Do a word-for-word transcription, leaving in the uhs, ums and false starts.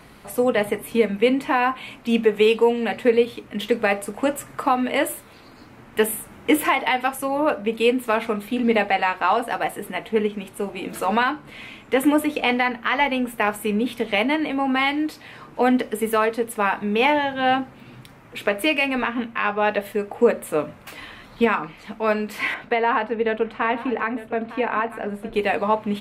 So, dass jetzt hier im Winter die Bewegung natürlich ein Stück weit zu kurz gekommen ist. Das ist halt einfach so. Wir gehen zwar schon viel mit der Bella raus, aber es ist natürlich nicht so wie im Sommer. Das muss sich ändern. Allerdings darf sie nicht rennen im Moment und sie sollte zwar mehrere Spaziergänge machen, aber dafür kurze. Ja, und Bella hatte wieder total viel Angst beim Tierarzt, also sie geht da überhaupt nicht